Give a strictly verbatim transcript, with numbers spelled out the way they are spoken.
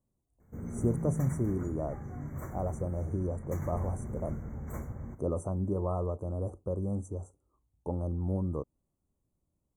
cierta sensibilidad a las energías del bajo astral que los han llevado a tener experiencias con el mundo